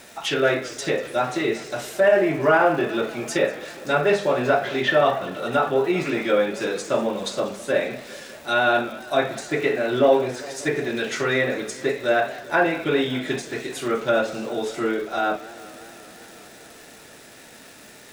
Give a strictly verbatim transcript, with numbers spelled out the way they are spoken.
Capsulate tip, that is a fairly rounded looking tip. Now this one is actually sharpened, and that will easily go into someone or something. Um, I could stick it in a log, stick it in a tree and it would stick there, and equally you could stick it through a person or through uh,